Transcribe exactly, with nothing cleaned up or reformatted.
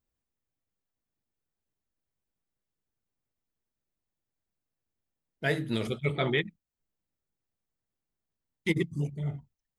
Ay, nosotros también.